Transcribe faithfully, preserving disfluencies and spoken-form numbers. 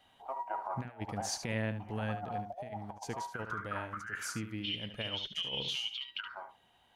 Now we can scan, blend, and ping the six filter bands with C V and panel controls.